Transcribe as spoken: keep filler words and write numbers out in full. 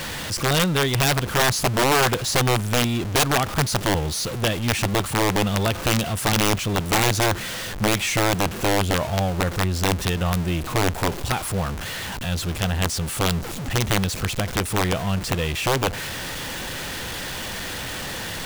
Glenn, there you have it across the board, some of the bedrock principles that you should look for when electing a financial advisor. Make sure that those are all represented on the quote-unquote platform, as we kind of had some fun painting this perspective for you on today's show. But